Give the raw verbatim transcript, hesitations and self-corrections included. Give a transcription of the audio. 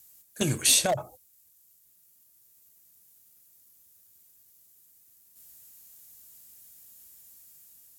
更有效。